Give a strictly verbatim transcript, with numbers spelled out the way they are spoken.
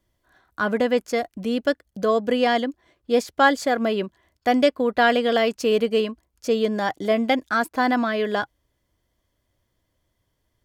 അവിടെവെച്ച് ദീപക് ദോബ്രിയാലും യശ്പാൽ ശർമയും തൻ്റെ കൂട്ടാളികളായി ചേരുകയും ചെയ്യുന്ന ലണ്ടൻ ആസ്ഥാനമായുള്ള